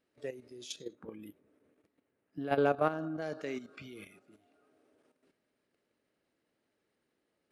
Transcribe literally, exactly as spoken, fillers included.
dei discepoli, la lavanda dei piedi.